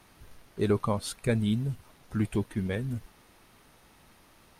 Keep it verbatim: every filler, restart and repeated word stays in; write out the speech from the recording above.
Éloquence canine plutôt qu'humaine.